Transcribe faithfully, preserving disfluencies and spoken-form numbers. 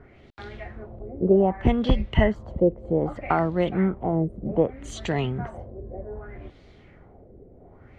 The appended postfixes are written as bit strings.